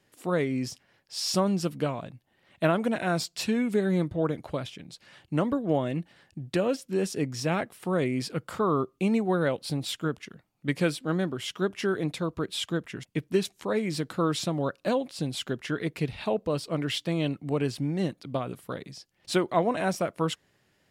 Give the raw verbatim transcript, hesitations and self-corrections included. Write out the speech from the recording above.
phrase, sons of God. And I'm going to ask two very important questions. Number one, does this exact phrase occur anywhere else in Scripture? Because remember, Scripture interprets Scriptures. If this phrase occurs somewhere else in Scripture, it could help us understand what is meant by the phrase. So I want to ask that first.